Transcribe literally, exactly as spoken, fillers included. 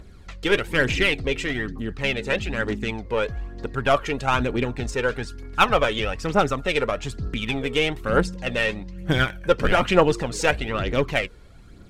give it a fair shake. Make sure you're you're paying attention to everything, but the production time that we don't consider, because I don't know about you, like sometimes I'm thinking about just beating the game first, and then the production yeah. almost comes second. You're like, okay,